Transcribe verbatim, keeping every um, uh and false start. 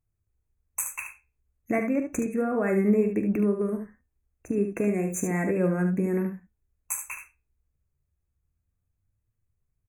Ladit ticwa owaco ni bidwogo ki Kenya i ceng aryo mabino.